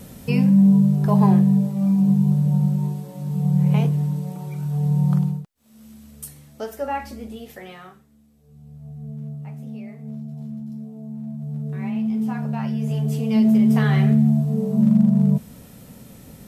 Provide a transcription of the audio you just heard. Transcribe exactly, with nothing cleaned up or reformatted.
You go home. Alright? Let's go back to the D for now. Back to here. Alright, and talk about using two notes at a time.